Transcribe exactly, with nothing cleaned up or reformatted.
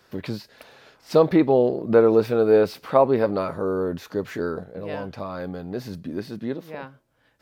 Because some people that are listening to this probably have not heard Scripture in a yeah. long time, and this is this is beautiful. Yeah.